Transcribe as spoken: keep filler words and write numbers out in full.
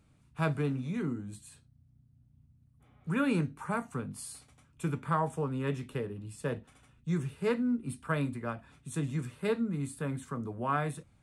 have been used really in preference to the powerful and the educated. He said, you've hidden, he's praying to God. He says, you've hidden these things from the wise